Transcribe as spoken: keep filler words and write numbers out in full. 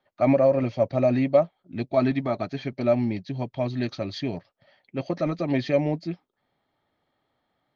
Ka morao re Lefapha la Labour le kwale dibaka tse fepelang metsi ho Pulse le Excelsior. Lekgotla la Tsamaiso ya Motse